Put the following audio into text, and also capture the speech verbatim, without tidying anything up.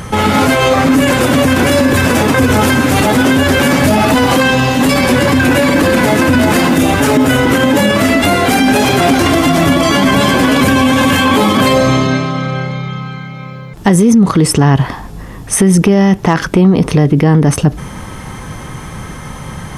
Aziz muxlislar, sizga taqdim etiladigan dastlab